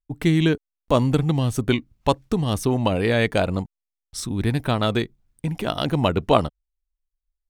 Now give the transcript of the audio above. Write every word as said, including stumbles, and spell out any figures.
യു.കെ.യില് പന്ത്രണ്ട് മാസത്തിൽ പത്ത് മാസവും മഴയായ കാരണം സൂര്യനെ കാണാതെ എനിക്ക് ആകെ മടുപ്പാണ്.